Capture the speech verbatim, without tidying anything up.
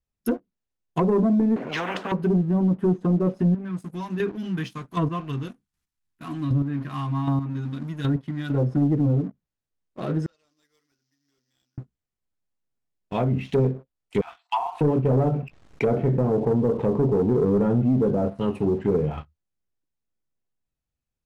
Abi adam beni yarım saattir bizi anlatıyor, sen ders dinlemiyorsun falan diye on beş dakika azarladı. Ben ondan sonra dedim ki aman dedim, bir daha kimya dersine girmedim. Abi zararında görmedim, Abi işte bazı hocalar gerçekten o konuda takık oluyor. Öğrenciyi de dersten soğutuyor ya.